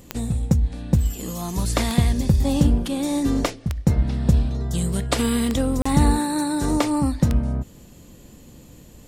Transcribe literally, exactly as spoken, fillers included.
You almost had me thinking you were turned around.